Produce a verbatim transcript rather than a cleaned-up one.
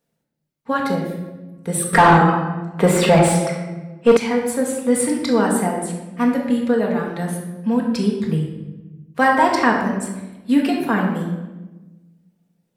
What if this calm, this rest, it helps us listen to ourselves and the people around us more deeply? While that happens, you can find me